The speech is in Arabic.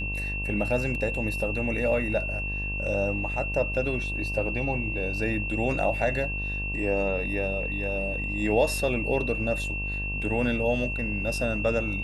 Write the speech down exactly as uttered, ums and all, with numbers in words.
في المخازن بتاعتهم يستخدموا الاي اي، لا آم، حتى ابتدوا يش- يستخدموا ال- زي الدرون او حاجة ي ي ي يوصل الاوردر نفسه. الدرون اللي هو ممكن مثلا بدل